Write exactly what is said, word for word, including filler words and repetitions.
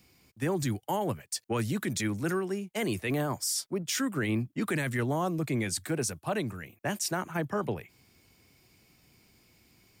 They'll do all of it, while you can do literally anything else. With TruGreen, you can have your lawn looking as good as a putting green. That's not hyperbole.